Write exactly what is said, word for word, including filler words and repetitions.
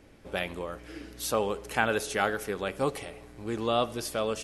Bangor. So kind of this geography of like, okay, we love this fellowship.